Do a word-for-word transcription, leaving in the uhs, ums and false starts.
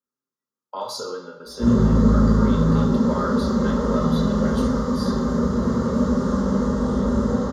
Also in the vicinity are Korean-themed bars, nightclubs, and restaurants.